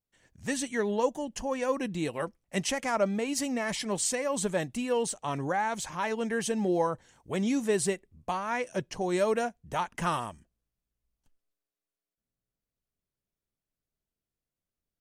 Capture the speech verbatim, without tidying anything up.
Visit your local Toyota dealer and check out amazing national sales event deals on R A Vs, Highlanders, and more when you visit buy a toyota dot com.